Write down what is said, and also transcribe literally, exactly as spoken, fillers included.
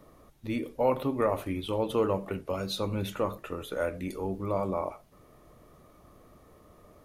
The orthography is also adopted by some instructors at the Oglala.